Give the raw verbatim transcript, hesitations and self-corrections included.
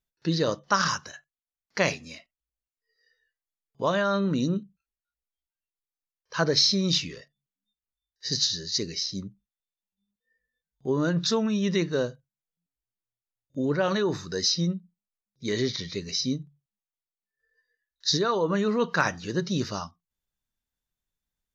比较大的概念。王阳明他的心学是指这个心。我们中医这个五脏六腑的心也是指这个心。只要我们有所感觉的地方，